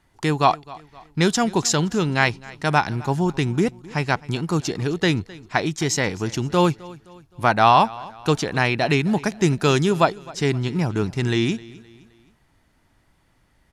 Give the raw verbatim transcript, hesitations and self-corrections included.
Kêu gọi. Nếu trong cuộc sống thường ngày các bạn có vô tình biết hay gặp những câu chuyện hữu tình, hãy chia sẻ với chúng tôi. Và đó, câu chuyện này đã đến một cách tình cờ như vậy trên những nẻo đường thiên lý.